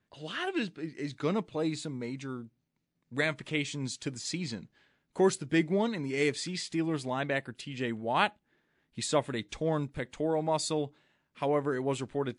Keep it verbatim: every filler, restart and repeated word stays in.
a lot of it is, is going to play some major ramifications to the season. Of course, the big one in the A F C, Steelers linebacker T J Watt. He suffered a torn pectoral muscle. However, it was reported